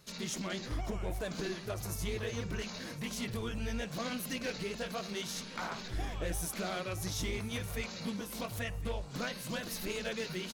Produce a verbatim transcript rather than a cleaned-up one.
Ich mein, guck auf dein Bild, das ist jeder ihr Blick. Dich hier dulden in Advance, Digga, geht einfach nicht. Ah, es ist klar, dass ich jeden hier fick. Du bist zwar fett, doch bleibst Raps Federgewicht.